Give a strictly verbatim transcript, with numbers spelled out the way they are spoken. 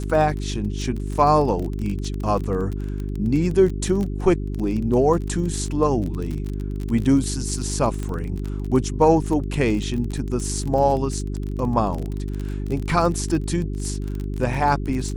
factions should follow each other, neither too quickly nor too slowly, reduces the suffering which both occasion to the smallest amount, and constitutes the happiest